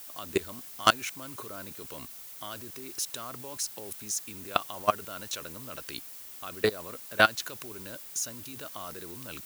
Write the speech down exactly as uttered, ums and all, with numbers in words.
അദ്ദേഹം ആയുഷ്മാൻ ഖുറാനയ്ക്കൊപ്പം ആദ്യത്തെ star box office India award ദാന ചടങ്ങും നടത്തി. അവിടെ അവർ രാജ് കപൂറിന് സംഗീത ആദരവും നൽകി.